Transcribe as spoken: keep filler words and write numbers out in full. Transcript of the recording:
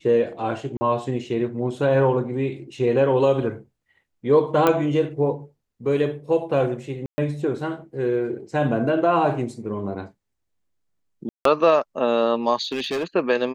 şey Aşık Mahzuni Şerif, Musa Eroğlu gibi şeyler olabilir. Yok daha güncel pop, böyle pop tarzı bir şey dinlemek istiyorsan e, sen benden daha hakimsindir onlara. Bu arada e, Mahsuni Şerif de benim